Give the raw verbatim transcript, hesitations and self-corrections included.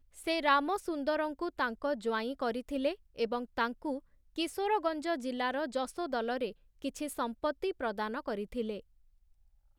ସେ ରାମସୁନ୍ଦରଙ୍କୁ ତାଙ୍କ ଜ୍ୱାଇଁ କରିଥିଲେ ଏବଂ ତାଙ୍କୁ କିଶୋରଗଞ୍ଜ ଜିଲ୍ଲାର ଯଶୋଦଲରେ କିଛି ସମ୍ପତ୍ତି ପ୍ରଦାନ କରିଥିଲେ ।